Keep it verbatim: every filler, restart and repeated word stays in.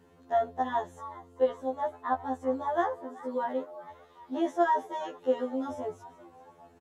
tantas personas apasionadas en su área, y eso hace que uno se